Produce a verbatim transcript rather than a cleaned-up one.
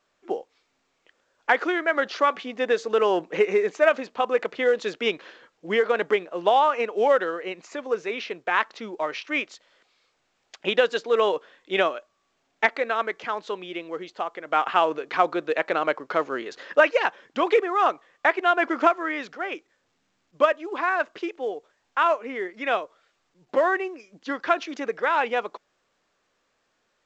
I clearly remember Trump, he did this little, instead of his public appearances being, we are going to bring law and order and civilization back to our streets, he does this little, you know, economic council meeting where he's talking about how the, how good the economic recovery is. Like, yeah, don't get me wrong, economic recovery is great, but you have people out here, you know, burning your country to the ground. You have a